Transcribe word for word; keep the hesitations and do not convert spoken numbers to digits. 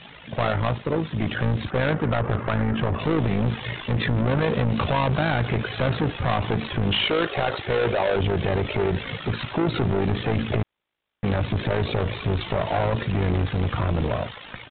require hospitals to be transparent about their financial holdings and to limit and claw back excessive profits to ensure taxpayer dollars are dedicated exclusively to safety and necessary services for all communities in the Commonwealth.